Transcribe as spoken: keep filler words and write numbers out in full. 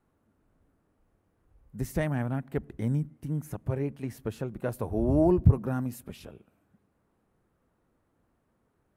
This time I have not kept anything separately special because the whole program is special.